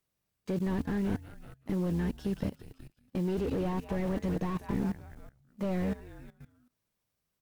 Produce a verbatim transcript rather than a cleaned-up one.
did not earn it, and would not keep it. Immediately after I went to the bathroom. There,